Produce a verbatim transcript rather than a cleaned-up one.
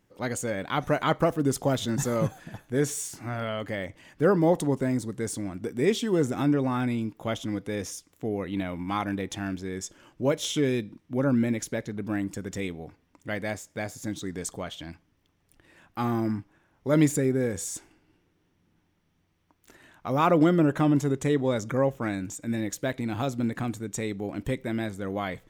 like I said, I pre- I prefer this question. So this, uh, okay. There are multiple things with this one. The, the issue is the underlining question with this for, you know, modern day terms is what should, what are men expected to bring to the table? Right. That's, that's essentially this question. Um, let me say this. A lot of women are coming to the table as girlfriends and then expecting a husband to come to the table and pick them as their wife.